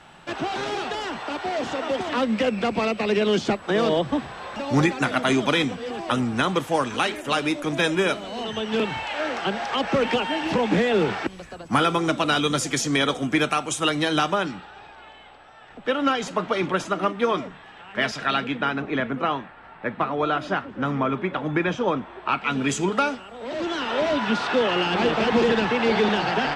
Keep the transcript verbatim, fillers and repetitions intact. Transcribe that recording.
Ang ganda pala talaga ng shot na yun. Ngunit nakatayo pa rin ang number four light flyweight contender. An uppercut from hell. Malamang na panalo na si Casimero kung pinatapos na lang niya ang laban. Pero nais pagpa-impress ng kampiyon. Kaya sa kalagitnaan ng eleventh round, nagpakawala siya ng malupit na kombinasyon at ang resulta? Oh, Diyos ko, wala na. Tinigil na.